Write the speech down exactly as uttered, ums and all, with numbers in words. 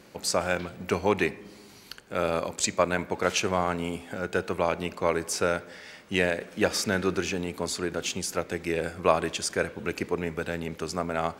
obsahem dohody o případném pokračování této vládní koalice je jasné dodržení konsolidační strategie vlády České republiky pod mým vedením, to znamená